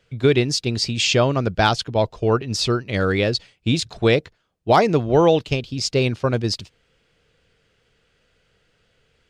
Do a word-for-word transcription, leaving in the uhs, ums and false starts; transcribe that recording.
good instincts he's shown on the basketball court in certain areas. He's quick. Why in the world can't he stay in front of his defense?